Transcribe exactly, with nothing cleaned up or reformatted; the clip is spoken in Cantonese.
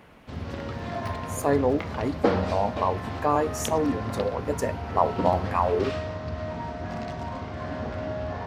細佬喺元朗流業街收養左一隻流浪狗